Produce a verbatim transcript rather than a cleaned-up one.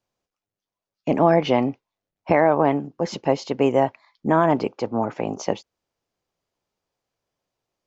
In origin, heroin was supposed to be the non-addictive morphine substance.